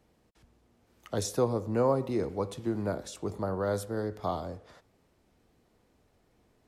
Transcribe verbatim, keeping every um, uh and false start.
I still have no idea what to do next with my Raspberry Pi.